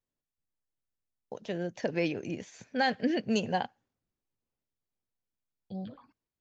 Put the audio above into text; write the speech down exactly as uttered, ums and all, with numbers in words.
我觉得特别有意思。那你呢？嗯